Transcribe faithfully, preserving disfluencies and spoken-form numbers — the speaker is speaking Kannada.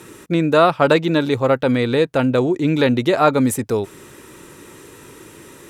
ನಿಂದ ಹಡಗಿನಲ್ಲಿ ಹೊರಟ ಮೇಲೆ ತಂಡವು ಇಂಗ್ಲೆಂಡಿಗೆ ಆಗಮಿಸಿತು.